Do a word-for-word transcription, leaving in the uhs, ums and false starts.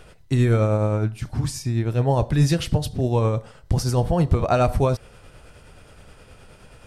Et euh, du coup, c'est vraiment un plaisir, je pense, pour, euh, pour ces enfants. Ils peuvent à la fois